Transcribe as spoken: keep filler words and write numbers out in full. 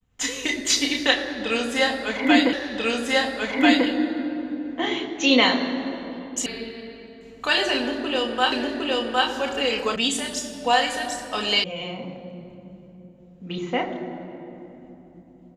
China, Rusia o España. Rusia o España. China. ¿Cuál es el músculo más, el músculo más fuerte del cuerpo? ¿Bíceps, cuádriceps o leche? Eh, ¿Bíceps?